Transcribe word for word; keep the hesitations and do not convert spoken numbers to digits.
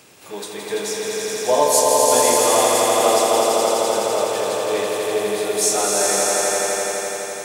Of course, because whilst medieval art does often touches with forms of Saleh